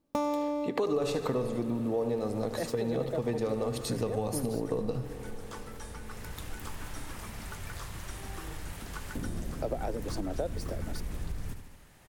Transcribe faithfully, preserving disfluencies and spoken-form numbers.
I Podlasiak rozwiódł dłonie na znak swej nieodpowiedzialności za własną urodę.